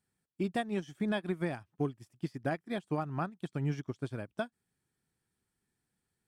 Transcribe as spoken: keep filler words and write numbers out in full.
ήταν η Ιωσήφινα Γρυβαία, πολιτιστική συντάκτρια στο One Man και στο News είκοσι τέσσερα επτά.